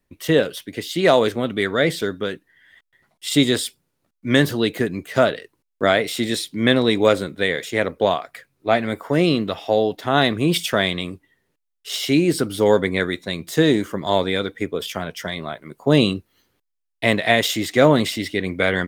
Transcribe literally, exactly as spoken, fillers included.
tips because she always wanted to be a racer, but she just mentally couldn't cut it, right? She just mentally wasn't there. She had a block. Lightning McQueen, the whole time he's training, she's absorbing everything too from all the other people that's trying to train Lightning McQueen. And as she's going, she's getting better and